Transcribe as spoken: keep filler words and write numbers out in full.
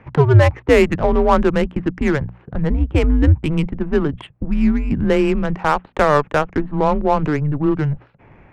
till the next day did Onawandah make his appearance, and then he came limping into the village, weary, lame, and half-starved after his long wandering in the wilderness.